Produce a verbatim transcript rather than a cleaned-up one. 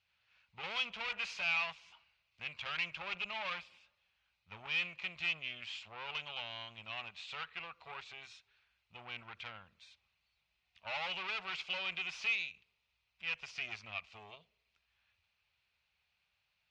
Blowing toward the south, then turning toward the north, the wind continues swirling along, and on its circular courses, the wind returns. All the rivers flow into the sea, yet the sea is not full.